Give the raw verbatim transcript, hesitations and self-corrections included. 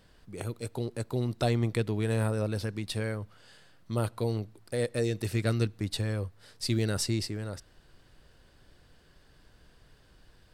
es, es, con, es con un timing que tú vienes a darle ese picheo, más con eh, identificando el picheo, si viene así, si viene así.